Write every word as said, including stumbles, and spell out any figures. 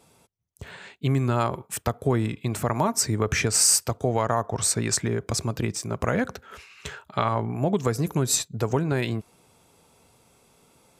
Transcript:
Именно в такой информации, вообще с такого ракурса, если посмотреть на проект, могут возникнуть довольно интересные